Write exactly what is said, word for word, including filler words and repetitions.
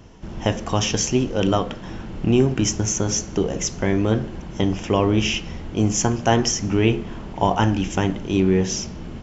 have cautiously allowed new businesses to experiment and flourish in sometimes grey or undefined areas